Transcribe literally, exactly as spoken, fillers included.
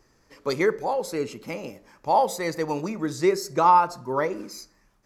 But here Paul says you can. Paul says that when we resist God's grace,